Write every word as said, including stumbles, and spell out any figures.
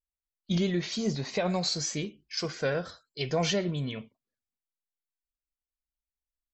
Il est le fils de Fernand Saussé, chauffeur, et d'Angèle Mignon.